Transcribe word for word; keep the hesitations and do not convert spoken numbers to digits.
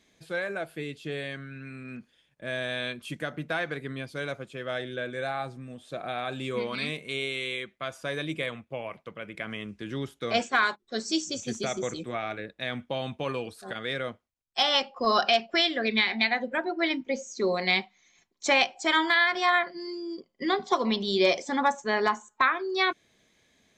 sorella fece... mh, eh, ci capitai perché mia sorella faceva il- l'Erasmus a Mhm. Lione e passai da lì che è un porto praticamente, giusto? Esatto, sì, sì, Una sì, sì, città sì, sì. portuale. È un po', un po' losca, vero? Ecco, è quello che mi ha, mi ha dato proprio quell'impressione. Cioè, c'era un'area, mh, non so come dire, sono passata dalla Spagna